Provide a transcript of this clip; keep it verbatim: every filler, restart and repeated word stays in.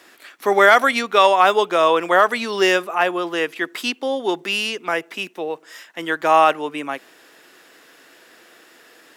For wherever you go, I will go, and wherever you live, I will live. Your people will be my people, and your God will be my God.